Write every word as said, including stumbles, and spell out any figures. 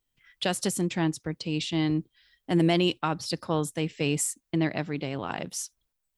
justice in transportation, and the many obstacles they face in their everyday lives.